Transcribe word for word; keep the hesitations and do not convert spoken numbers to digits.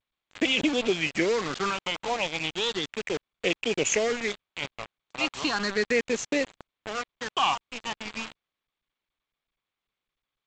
Io li vedo di giorno, sono al balcone che li vedi, tutto, è tutto soldi. Ecco. Ne vedete spesso? No.